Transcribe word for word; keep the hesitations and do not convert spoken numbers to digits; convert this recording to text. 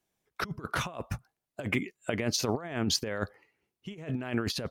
Cooper Kupp against the Rams there, he had nine receptions